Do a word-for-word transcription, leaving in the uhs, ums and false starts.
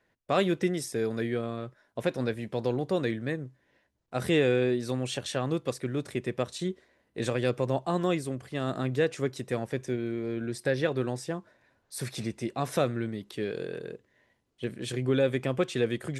Pareil au tennis, euh, on a eu un. En fait, on a vu pendant longtemps, on a eu le même. Après, euh, ils en ont cherché un autre parce que l'autre était parti. Et genre, il y a, pendant un an, ils ont pris un, un gars, tu vois, qui était en fait euh, le stagiaire de l'ancien. Sauf qu'il était infâme, le mec. euh, Je, je rigolais avec un pote, il avait cru que je